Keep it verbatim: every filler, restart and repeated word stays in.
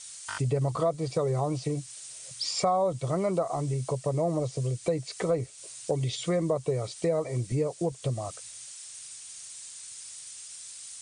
Die Demokratiese Alliansie sal dringende aan die Kopanong munisipaliteit skryf om die swembad te herstel en weer oop te maak.